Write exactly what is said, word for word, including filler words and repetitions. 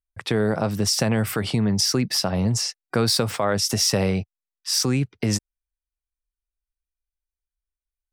director of the Center for Human Sleep Science, goes so far as to say, sleep is